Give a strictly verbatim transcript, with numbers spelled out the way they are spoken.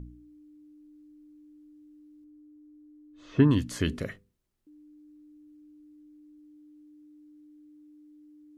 死について。